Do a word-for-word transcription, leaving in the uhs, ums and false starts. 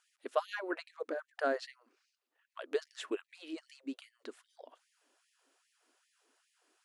If I were to give up advertising, my business would immediately begin to fall off.